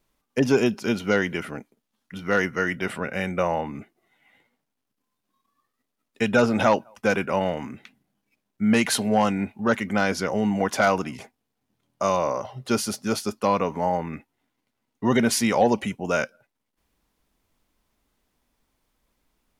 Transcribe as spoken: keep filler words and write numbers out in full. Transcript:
It's a, it's it's very different. It's very very different, and um, it doesn't help that it um makes one recognize their own mortality. Uh, just this, just the thought of um, we're gonna see all the people that